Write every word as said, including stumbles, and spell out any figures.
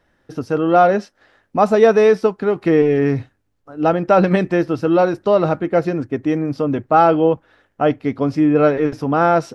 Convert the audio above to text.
estos celulares. Más allá de eso, creo que lamentablemente estos celulares, todas las aplicaciones que tienen son de pago. Hay que considerar eso más.